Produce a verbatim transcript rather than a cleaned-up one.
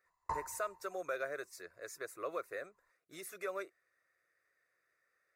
백삼 점 오 메가헤르츠 에스비에스 러브 에프엠 이수경의